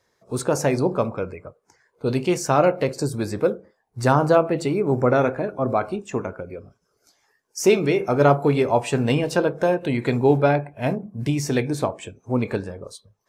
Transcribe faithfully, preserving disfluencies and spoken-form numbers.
उसका साइज वो कम कर देगा। तो देखिए सारा टेक्स्ट इज विजिबल, जहां जहां पे चाहिए वो बड़ा रखा है और बाकी छोटा कर दिया। सेम वे अगर आपको ये ऑप्शन नहीं अच्छा लगता है तो you can go back and D select this option, वो निकल जाएगा उसमें।